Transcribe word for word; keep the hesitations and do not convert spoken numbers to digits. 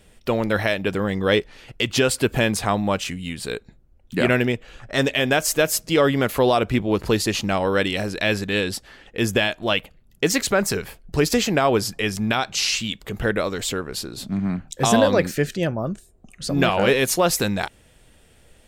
throwing their hat into the ring, right? It just depends how much you use it. Yeah. You know what I mean? And and that's that's the argument for a lot of people with PlayStation Now already, as as it is, is that like it's expensive. PlayStation Now is is not cheap compared to other services. Mm-hmm. Isn't um, it like fifty a month or something? No, like that? It's less than that.